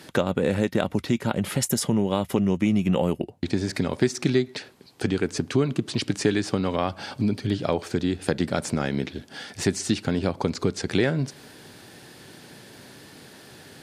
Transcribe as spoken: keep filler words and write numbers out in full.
Gabe erhält der Apotheker ein festes Honorar von nur wenigen Euro. Das ist genau festgelegt. Für die Rezepturen gibt es ein spezielles Honorar und natürlich auch für die Fertigarzneimittel. Das setzt sich, kann ich auch ganz kurz erklären.